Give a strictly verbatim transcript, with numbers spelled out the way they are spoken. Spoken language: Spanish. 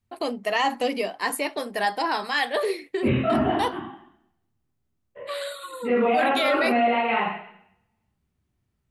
contratos, yo hacía contratos a mano, Le voy a dar porque todo él lo que me me, dé la gana.